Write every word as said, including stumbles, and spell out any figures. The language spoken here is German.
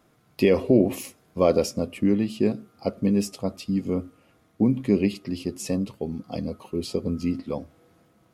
Der Hof war das natürliche, administrative und gerichtliche Zentrum einer größeren Siedlung.